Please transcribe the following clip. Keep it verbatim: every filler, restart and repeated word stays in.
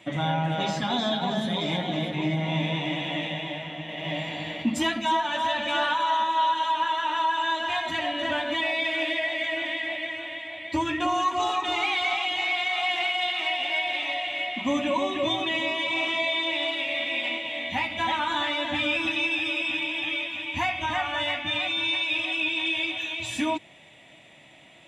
बादशाह हुसैन जगह जगह के जल बगे तू लोगों में गुरूब में है गायबी है गायबी।